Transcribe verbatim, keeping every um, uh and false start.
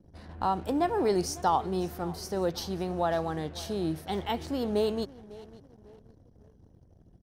Um, it never really stopped me from still achieving what I want to achieve, and actually it made me